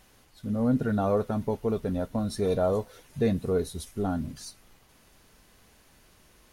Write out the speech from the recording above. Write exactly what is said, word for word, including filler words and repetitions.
Su nuevo entrenador tampoco lo tenía considerado dentro de sus planes.